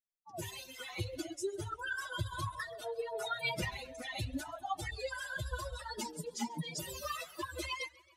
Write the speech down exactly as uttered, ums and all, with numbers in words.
Bang, bang, into the room. I know you want it. Bang, bang, all over you. I let you take it.